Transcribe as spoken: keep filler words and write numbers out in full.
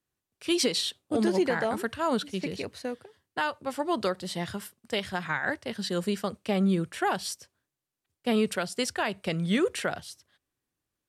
crisis. Hoe onder doet hij dat dan? Een vertrouwenscrisis. Een stukje opstoken? Nou, bijvoorbeeld door te zeggen tegen haar, tegen Sylvie van can you trust? Can you trust this guy? Can you trust?